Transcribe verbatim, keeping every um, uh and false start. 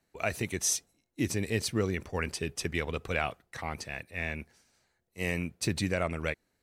I think it's it's an, it's really important to to be able to put out content and and to do that on the regular.